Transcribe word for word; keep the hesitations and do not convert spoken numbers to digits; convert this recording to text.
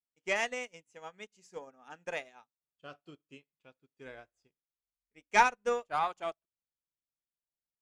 Michele e insieme a me ci sono Andrea. Ciao a tutti, ciao a tutti ragazzi. Riccardo. Ciao, ciao.